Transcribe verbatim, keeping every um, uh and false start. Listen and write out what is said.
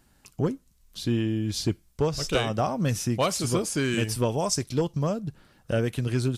Oui, c'est, c'est pas okay. standard, mais c'est... Ouais, c'est ça, vas, c'est... Mais tu vas voir, c'est que l'autre mode, avec une résolution